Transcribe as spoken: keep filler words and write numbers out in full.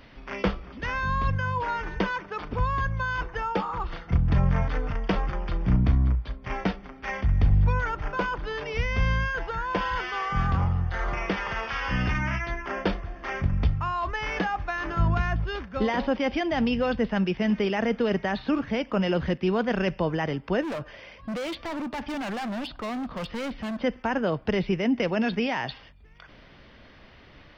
La Asociación de Amigos de San Vicente y la Retuerta surge con el objetivo de repoblar el pueblo. De esta agrupación hablamos con José Sánchez Pardo, presidente. Buenos días.